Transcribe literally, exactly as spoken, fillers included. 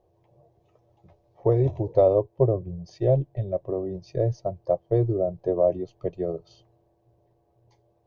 Fue diputado provincial en la provincia de Santa Fe durante varios períodos.